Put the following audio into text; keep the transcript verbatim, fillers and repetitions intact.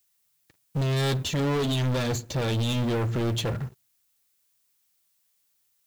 Need to invest in your future.